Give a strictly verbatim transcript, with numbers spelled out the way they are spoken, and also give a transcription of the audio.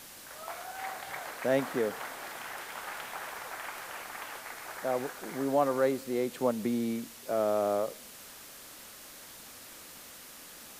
Thank you. Uh, we want to raise the H one B uh,